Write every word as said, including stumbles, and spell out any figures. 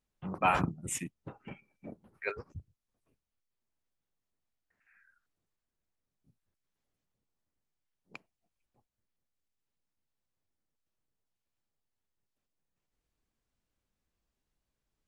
Banda, sí.